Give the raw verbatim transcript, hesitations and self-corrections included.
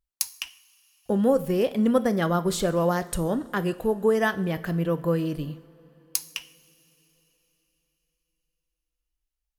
Ũmũthĩ nĩ mũthenya wa gũciarwo wa Tom agĩkũngũĩra mĩaka mĩrongo ĩĩrĩ.